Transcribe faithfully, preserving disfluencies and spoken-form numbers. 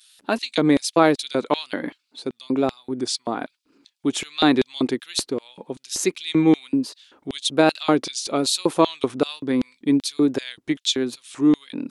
I think I may aspire to that honor, said Danglars with a smile, which reminded Monte Cristo of the sickly moons which bad artists are so fond of daubing into their pictures of ruin.